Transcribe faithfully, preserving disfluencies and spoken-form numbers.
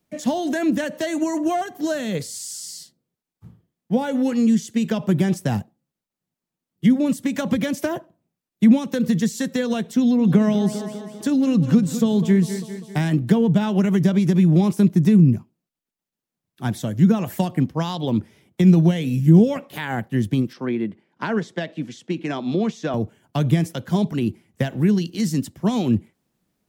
told them that they were worthless. Why wouldn't you speak up against that? You wouldn't speak up against that? You want them to just sit there like two little girls, two little good soldiers, and go about whatever W W E wants them to do? No. I'm sorry. If you got a fucking problem in the way your character is being treated, I respect you for speaking up more so against a company that really isn't prone